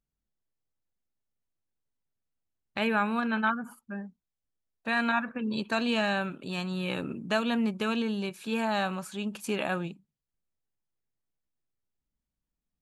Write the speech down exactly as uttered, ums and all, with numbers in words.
ايوه، عموما انا اعرف فعلا، اعرف ان ايطاليا يعني دولة من الدول اللي فيها مصريين كتير قوي.